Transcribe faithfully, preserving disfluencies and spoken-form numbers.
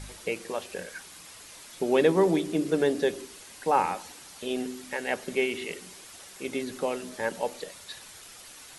a cluster. So whenever we implement a class in an application, it is called an object.